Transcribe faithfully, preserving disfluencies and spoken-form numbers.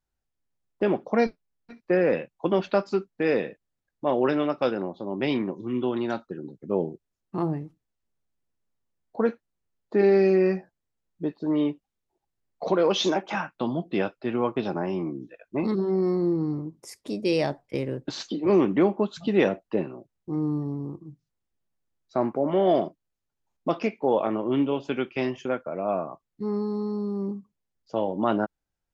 でもこれって、このふたつって、まあ俺の中でのそのメインの運動になってるんだけど、はい。これって別にこれをしなきゃと思ってやってるわけじゃないんだよね。うーん、好きでやってる。好き、うん、両方好きでやってんの。うーん。散歩も、まあ結構あの運動する犬種だから、うーん。そう、まあな